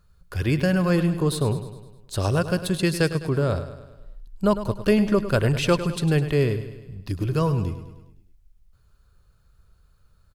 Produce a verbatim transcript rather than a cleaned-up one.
ఖరీదైన వైరింగ్ కోసం చాలా ఖర్చు చేసాక కూడా నా కొత్త ఇంట్లో కరెంటు షాక్ వచ్చిందంటే దిగులుగా ఉంది.